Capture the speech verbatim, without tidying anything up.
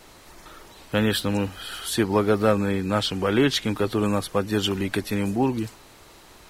Конечно, мы все благодарны нашим болельщикам, которые нас поддерживали в Екатеринбурге.